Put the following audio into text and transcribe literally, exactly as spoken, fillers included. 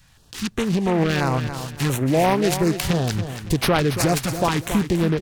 keeping him around as long as they can to try to justify keeping him